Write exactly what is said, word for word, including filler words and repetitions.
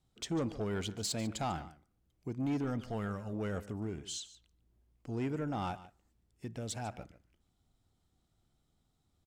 two employers at the same time, with neither employer aware of the ruse. Believe it or not, it does happen.